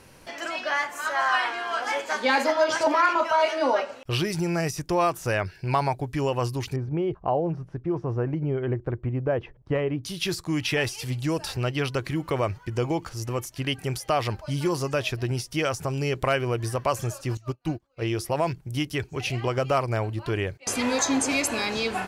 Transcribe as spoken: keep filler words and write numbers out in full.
Я думаю, что мама поймет. Жизненная ситуация. Мама купила воздушный змей, а он зацепился за линию электропередач. Теоретическую часть ведет Надежда Крюкова, педагог с двадцатилетним стажем. Ее задача донести основные правила безопасности в быту. По ее словам, дети очень благодарная аудитория. С ними очень интересно, они